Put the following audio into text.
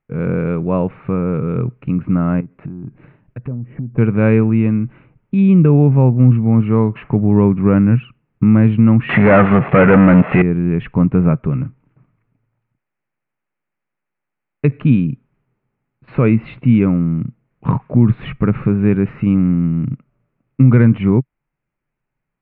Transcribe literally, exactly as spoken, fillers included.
uh, o Alpha, o King's Knight, até um shooter da Alien, e ainda houve alguns bons jogos como o Roadrunner, mas não chegava para manter as contas à tona. Aqui só existiam recursos para fazer assim um, um grande jogo.